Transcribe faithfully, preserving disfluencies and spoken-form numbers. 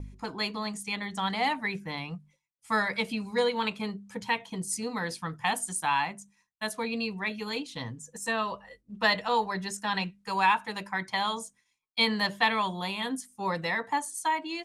put labeling standards on everything for if you really want to can protect consumers from pesticides. That's where you need regulations. So, but, oh, we're just going to go after the cartels in the federal lands for their pesticide use.